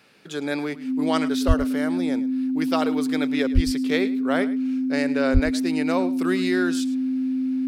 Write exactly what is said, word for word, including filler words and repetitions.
And then we, we wanted to start a family, and we thought it was going to be a piece of cake, right? And uh, next thing you know, three years